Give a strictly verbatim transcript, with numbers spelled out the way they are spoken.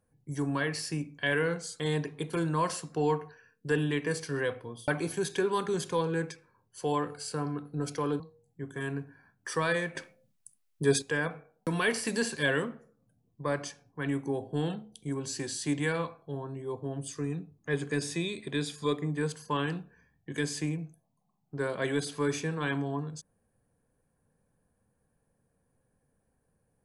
You might see errors and it will not support the latest repos. But if you still want to install it for some nostalgia, you can try it. Just tap. You might see this error, but when you go home, you will see Cydia on your home screen. As you can see, it is working just fine. You can see the iOS version I am on.